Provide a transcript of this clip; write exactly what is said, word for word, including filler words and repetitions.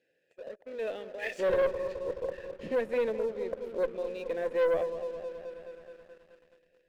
I seen the um, Black Show. I seen a movie with Monique and Isaiah Ross.